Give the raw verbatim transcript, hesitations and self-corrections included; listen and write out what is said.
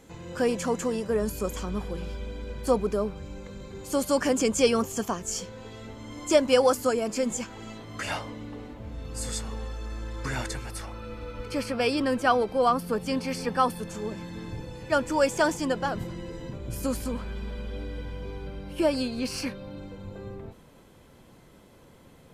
可以抽出一个人所藏的回忆，做不得伪。苏苏恳请借用此法器，鉴别我所言真假。不要，苏苏，不要这么做。这是唯一能将我过往所经之事告诉诸位，让诸位相信的办法。苏苏愿意一试。